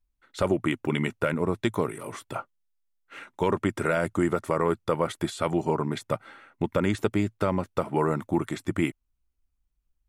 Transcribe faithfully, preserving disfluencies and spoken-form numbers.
Savupiippu nimittäin odotti korjausta. Korpit rääkyivät varoittavasti savuhormista, mutta niistä piittaamatta Warren kurkisti piippu.